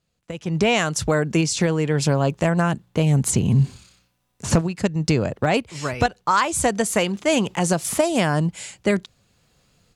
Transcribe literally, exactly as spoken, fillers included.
they can dance, where these cheerleaders are like, they're not dancing. So we couldn't do it, right? Right. But I said the same thing. As a fan, they're